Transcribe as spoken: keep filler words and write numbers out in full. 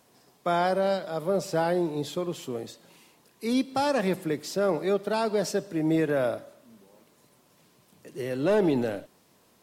para avançar em, em soluções. E para a reflexão, eu trago essa primeira é, lâmina